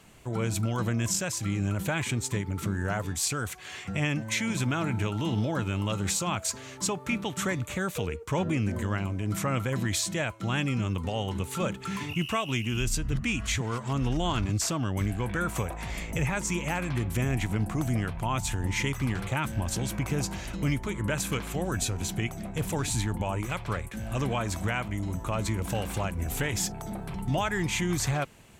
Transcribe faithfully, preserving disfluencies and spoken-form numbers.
was more of a necessity than a fashion statement for your average serf, and shoes amounted to a little more than leather socks, so people tread carefully, probing the ground in front of every step, landing on the ball of the foot. You probably do this at the beach or on the lawn in summer when you go barefoot. It has the added advantage of improving your posture and shaping your calf muscles because when you put your best foot forward, so to speak, it forces your body upright. Otherwise, gravity would cause you to fall flat in your face. Modern shoes have